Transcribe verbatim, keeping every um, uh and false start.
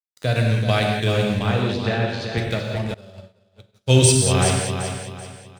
got a new bike built. Milo's dad just picked up one of the Coast glide.